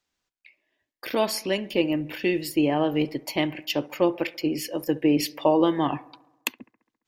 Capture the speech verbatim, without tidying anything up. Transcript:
Cross-linking improves the elevated temperature properties of the base polymer.